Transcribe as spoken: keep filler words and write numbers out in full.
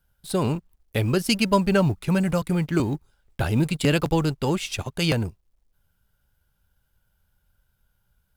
సం ఎంబసీకి పంపిన ముఖ్యమైన డాక్యుమెంట్లు టైంకి చేరకపోవడంతో షాకయ్యాను.